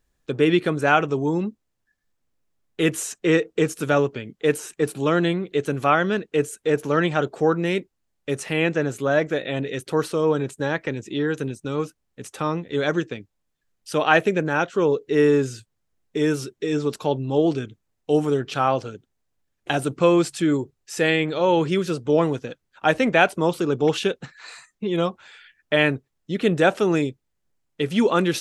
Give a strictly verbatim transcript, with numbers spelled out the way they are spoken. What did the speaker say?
the baby comes out of the womb, it's it it's developing. It's it's learning its environment. It's it's learning how to coordinate its hands and its legs and its torso and its neck and its ears and its nose, its tongue, you know, everything. So I think the natural is is is what's called molded over their childhood, as opposed to saying, oh, he was just born with it. I think that's mostly like bullshit, you know, and you can definitely, if you understand